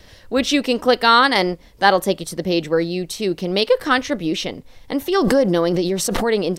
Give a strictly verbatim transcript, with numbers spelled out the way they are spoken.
which you can click on, and that'll take you to the page where you too can make a contribution and feel good knowing that you're supporting independent